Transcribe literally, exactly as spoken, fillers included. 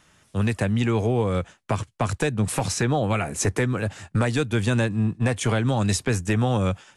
On est à mille euros euh, par, par tête, donc forcément, voilà, cet aim, Mayotte devient na naturellement un espèce d'aimant euh,